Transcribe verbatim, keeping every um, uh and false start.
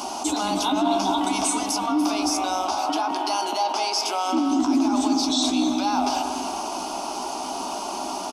You mind trying? Breathe you into my face now. Drop it down to that bass drum. I got what you dream about.